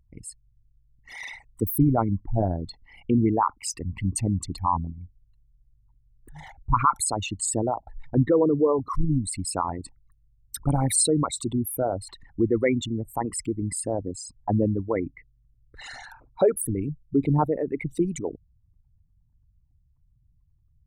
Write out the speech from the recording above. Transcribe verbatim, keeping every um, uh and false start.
eyes. The feline purred in relaxed and contented harmony. Perhaps I should sell up and go on a world cruise, he sighed. But I have so much to do first, with arranging the Thanksgiving service and then the wake. Hopefully, we can have it at the cathedral.